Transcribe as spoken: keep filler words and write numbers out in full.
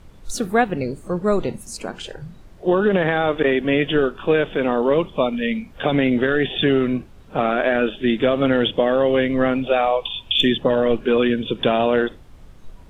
So revenue for road infrastructure. We're going to have a major cliff in our road funding coming very soon uh, as the governor's borrowing runs out. She's borrowed billions of dollars.